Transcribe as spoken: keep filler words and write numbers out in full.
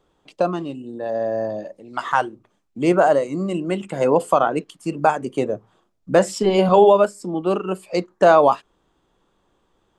تمن ال- المحل. ليه بقى؟ لان الملك هيوفر عليك كتير بعد كده. بس هو بس مضر في حتة واحدة.